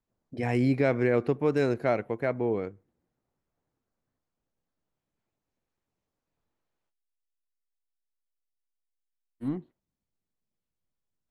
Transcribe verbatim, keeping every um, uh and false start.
E aí, Gabriel, tô podendo, cara, qual que é a boa? Hum?